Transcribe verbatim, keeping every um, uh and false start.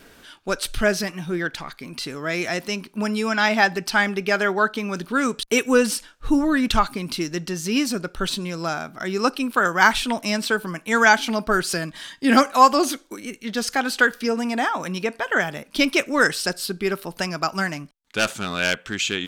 what's present and who you're talking to, right? I think when you and I had the time together working with groups, it was, who were you talking to? The disease or the person you love? Are you looking for a rational answer from an irrational person? You know, all those, you just got to start feeling it out and you get better at it. Can't get worse. That's the beautiful thing about learning. Definitely. I appreciate